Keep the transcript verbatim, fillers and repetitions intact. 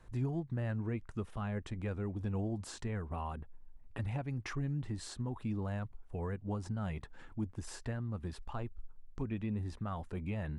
The old man raked the fire together with an old stair-rod, and having trimmed his smoky lamp, for it was night, with the stem of his pipe, put it in his mouth again,